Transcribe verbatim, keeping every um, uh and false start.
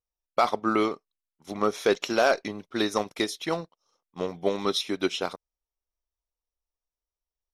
Parbleu! vous me faites là une plaisante question, mon bon monsieur de Charny.